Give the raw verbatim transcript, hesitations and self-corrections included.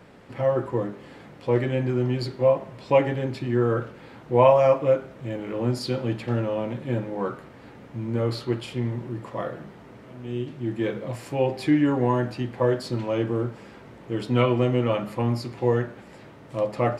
Power cord, plug it into the music wall, plug it into your wall outlet, and it'll instantly turn on and work. No switching required. You get a full two-year warranty, parts and labor. There's no limit on phone support. I'll talk to